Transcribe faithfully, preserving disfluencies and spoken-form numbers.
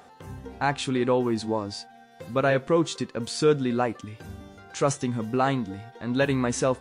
Actually, it always was, but I approached it absurdly lightly, trusting her blindly and letting myself